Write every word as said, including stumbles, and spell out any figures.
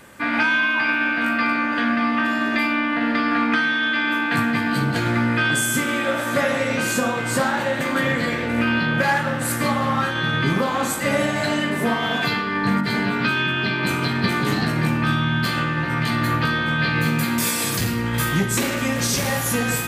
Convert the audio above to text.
Taking chances.